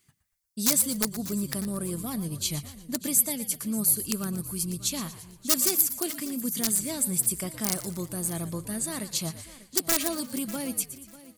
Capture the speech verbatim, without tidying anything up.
Если бы губы Никанора Ивановича, да приставить к носу Ивана Кузьмича, да взять сколько-нибудь развязности, какая у Балтазара Балтазарыча, да, пожалуй, прибавить